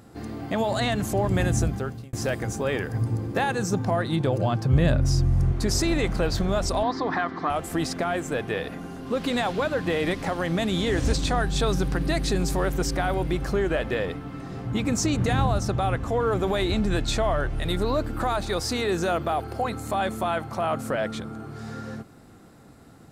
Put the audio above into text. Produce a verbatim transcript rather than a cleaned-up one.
and will end four minutes and thirteen seconds later. That is the part you don't want to miss. To see the eclipse, we must also have cloud-free skies that day. Looking at weather data covering many years, this chart shows the predictions for if the sky will be clear that day. You can see Dallas about a quarter of the way into the chart, and if you look across, you'll see it is at about zero point five five cloud fraction.